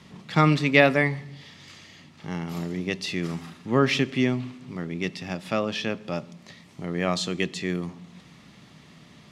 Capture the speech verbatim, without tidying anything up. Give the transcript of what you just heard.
come together, uh, where we get to worship you, where we get to have fellowship, but where we also get to